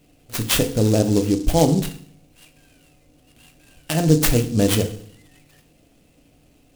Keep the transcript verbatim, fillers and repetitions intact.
to check the level of your pond, and a tape measure.